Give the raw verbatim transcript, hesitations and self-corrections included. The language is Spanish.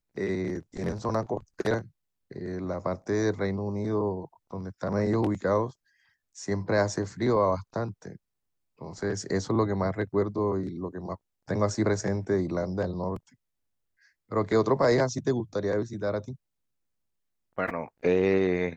eh, tienen zona costera. Eh, la parte del Reino Unido donde están ellos ubicados siempre hace frío a bastante. Entonces, eso es lo que más recuerdo y lo que más tengo así presente de Irlanda del Norte. Pero ¿qué otro país así te gustaría visitar a ti? Bueno, eh,